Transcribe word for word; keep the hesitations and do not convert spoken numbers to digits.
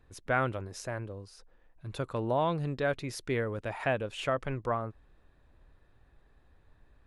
was bound on his sandals, and took a long and doughty spear with a head of sharpened bronze.